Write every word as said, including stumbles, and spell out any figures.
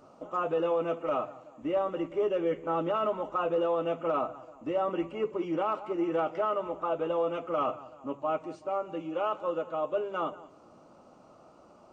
مقابله ونکړه د امریکای د ویتنامیانو مقابله ونکړه د امریکای په عراق کې د عراقیانو مقابله ونکړه نو پاکستان د عراق او د کابل نه